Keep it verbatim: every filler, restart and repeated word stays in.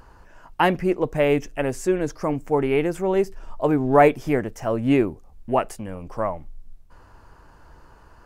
I'm Pete LePage, and as soon as Chrome forty-eight is released, I'll be right here to tell you what's new in Chrome.